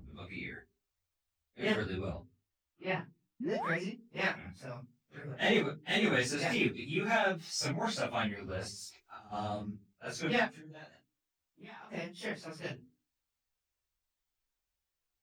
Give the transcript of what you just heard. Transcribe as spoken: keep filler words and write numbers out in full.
about a year. Yeah. Really well. Yeah. Isn't that crazy? Yeah. So. Anyway, anyway, so yeah. Steve, you have some more stuff on your list. Um, let's go yeah. through that. Yeah. Okay. Sure. Sounds good.